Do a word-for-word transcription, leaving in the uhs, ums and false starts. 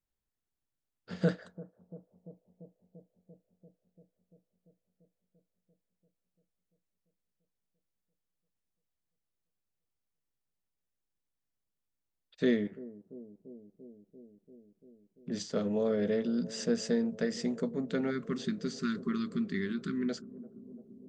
Sí, listo, vamos a ver, el sesenta y cinco punto nueve por ciento está de acuerdo contigo, yo también